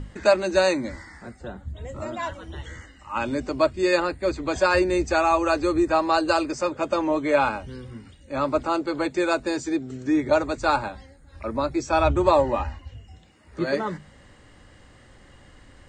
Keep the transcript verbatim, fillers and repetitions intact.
करने जाएंगे। अच्छा, नहीं तो बाकी यहाँ कुछ बचा ही नहीं, चारा उरा जो भी था माल जाल के सब खत्म हो गया है। यहाँ बथान पे बैठे रहते हैं, सिर्फ घर बचा है और बाकी सारा डूबा हुआ है। तो